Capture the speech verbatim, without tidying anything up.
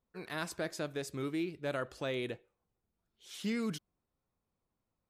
aspects of this movie that are played huge